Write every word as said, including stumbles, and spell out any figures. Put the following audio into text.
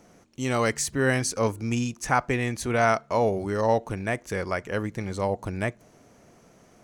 you know, experience of me tapping into that, oh, we're all connected, like everything is all connected.